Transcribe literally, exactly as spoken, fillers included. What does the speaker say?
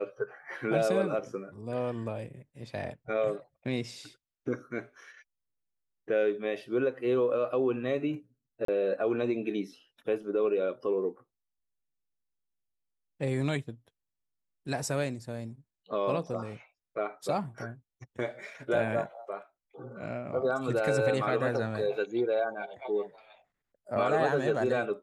لا، ولا ارسنال؟ ارسنال. لا والله مش عارف. اه. ماشي. طيب ماشي، بيقول لك ايه هو اول نادي آه، اول نادي انجليزي فاز بدوري ابطال اوروبا. آه، يونايتد. لا، ثواني ثواني. اه غلط ولا ايه؟ صح صح صح. صح تمام. لا تمام. صح صح. طب آه، يا عم، في كذا ده فريق خدها معلوماتك زمان. غزيرة يعني عن الكورة. اه لا يا عم، معلوماتك عيب غزيرة عن عليك.